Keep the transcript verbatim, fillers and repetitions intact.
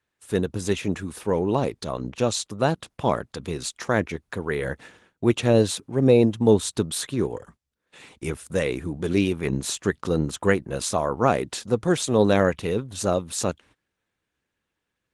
in a position to throw light on just that part of his tragic career which has remained most obscure. If they who believe in Strickland's greatness are right, the personal narratives of such